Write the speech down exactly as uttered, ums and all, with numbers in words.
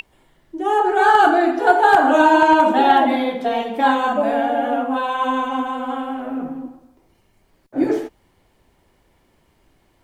Dobra by to dobra, żeniczejka była. Już